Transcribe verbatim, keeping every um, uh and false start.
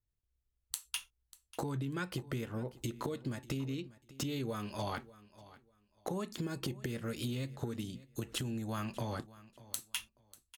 Kodi ma kipito i koc matidi tye i wang ot. Koc ma kipito iye kodi ocung i wang ot.